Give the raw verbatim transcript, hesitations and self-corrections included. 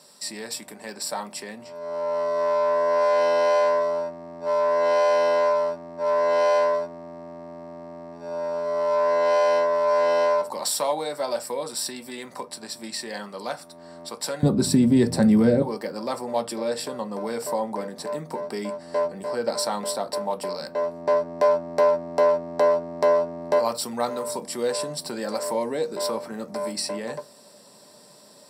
See here, so you can hear the sound change. I've got a Sawwave L F O as a C V input to this V C A on the left, so turning up the C V attenuator we'll get the level modulation on the waveform going into input B, and you'll hear that sound start to modulate. I'll add some random fluctuations to the L F O rate that's opening up the V C A.